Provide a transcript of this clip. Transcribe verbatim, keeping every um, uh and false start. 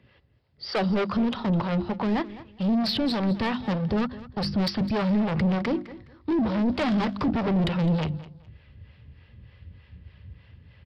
চহৰখনত সংঘৰ্ষ কৰা হিংস্ৰ জনতাৰ শব্দ ওচৰ চাপি অহাৰ লগে লগে মোৰ ভয়তে হাত কঁপিবলৈ ধৰিলে।